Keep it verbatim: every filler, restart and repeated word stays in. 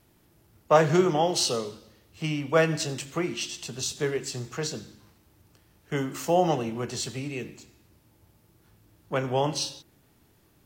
by whom also he went and preached to the spirits in prison, who formerly were disobedient, when once,